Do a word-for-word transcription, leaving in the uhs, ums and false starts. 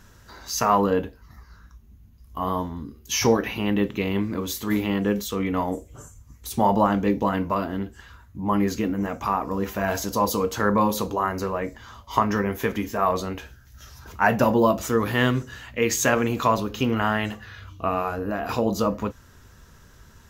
solid, um, short-handed game. It was three-handed, so, you know, small blind, big blind button. Money's getting in that pot really fast. It's also a turbo, so blinds are like one hundred fifty thousand. I double up through him. A seven, he calls with king nine. Uh, that holds up with